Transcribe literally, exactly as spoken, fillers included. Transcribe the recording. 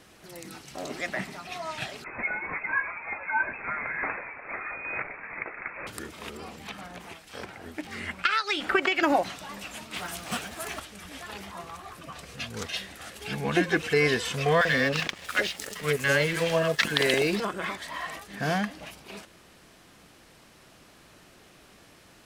Oh, get back. Allie, quit digging a hole. You wanted to play this morning. Wait, now you don't want to play? Huh?